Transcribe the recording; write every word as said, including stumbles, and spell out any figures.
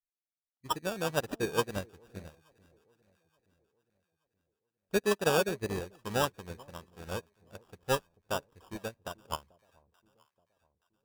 You should not know how to organize this tune-up. Click look at our other videos for more information on tune-up at support dot tasuda dot com.